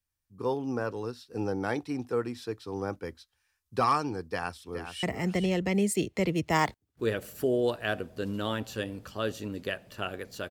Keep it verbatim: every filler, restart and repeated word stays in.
gold medalist in the nineteen thirty-six Olympics, donned the Dassler shirt. Anthony Albanese தெரிவித்தார். We have four out of the nineteen closing the gap targets are